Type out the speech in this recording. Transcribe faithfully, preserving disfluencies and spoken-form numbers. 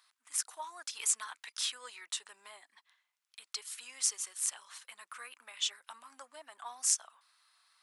This quality is not peculiar to the men. It diffuses itself in a great measure among the women also.